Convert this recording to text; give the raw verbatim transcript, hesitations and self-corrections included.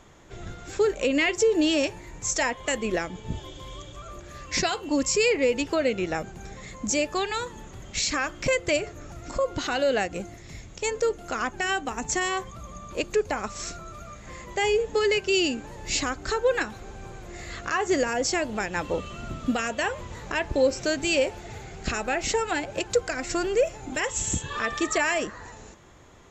ফুল energy নিয়ে স্টার্টটা দিলাম। সব গুছিয়ে রেডি করে নিলাম। যে কোনো শাক খেতে খুব ভালো লাগে, কিন্তু কাটা বাছা একটু টাফ। তাই বলে কি শাক খাবো না? আজ লাল শাক বানাবো। বাদাম আর পোস্ত দিয়ে খাবার সময় একটু কাসুন্দি, ব্যাস আর কি চাই।